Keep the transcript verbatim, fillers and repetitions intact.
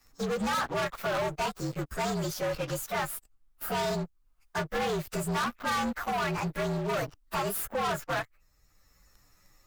He would not work for old Becky, who plainly showed her distrust, saying, "A brave does not grind corn and bring wood, that is squaw's work."